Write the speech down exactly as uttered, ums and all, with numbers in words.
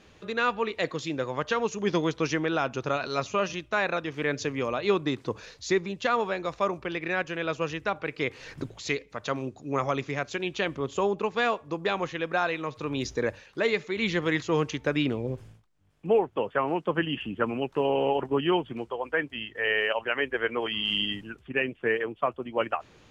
di Napoli. Ecco sindaco, facciamo subito questo gemellaggio tra la sua città e Radio Firenze Viola. Io ho detto, se vinciamo vengo a fare un pellegrinaggio nella sua città, perché se facciamo un, una qualificazione in Champions o un trofeo dobbiamo celebrare il nostro mister. Lei è felice per il suo concittadino? Molto, siamo molto felici, siamo molto orgogliosi, molto contenti e ovviamente per noi Firenze è un salto di qualità.